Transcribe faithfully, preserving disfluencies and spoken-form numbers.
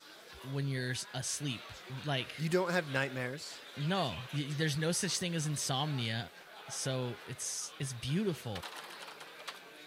when you're asleep. Like, you don't have nightmares? No, there's no such thing as insomnia. So it's it's beautiful.